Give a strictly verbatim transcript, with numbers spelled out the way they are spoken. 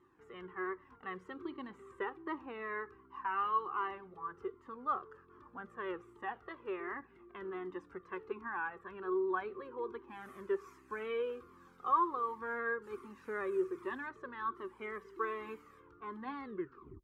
in her, and I'm simply going to set the hair how I want it to look. Once I have set the hair and then just protecting her eyes, I'm going to lightly hold the can and just spray all over, making sure I use a generous amount of hairspray, and then